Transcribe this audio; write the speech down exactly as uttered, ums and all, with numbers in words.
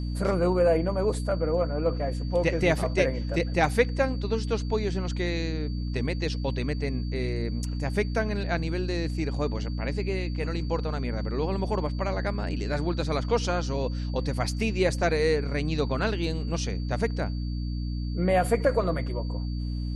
cerros de Úbeda y no me gusta, pero bueno, es lo que hay. Supongo te, que te, es af te, te, ¿Te afectan todos estos pollos en los que te metes o te meten? Eh, ¿Te afectan en, a nivel de decir, joder, pues parece que, que no le importa una mierda, pero luego a lo mejor vas para la cama y le das vueltas a las cosas o, o te fastidia estar eh, reñido con alguien? No sé, ¿te afecta? Me afecta cuando me equivoco.